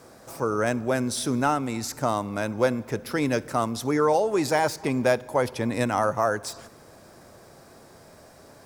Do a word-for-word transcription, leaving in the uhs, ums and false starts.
And when tsunamis come and when Katrina comes, we are always asking that question in our hearts.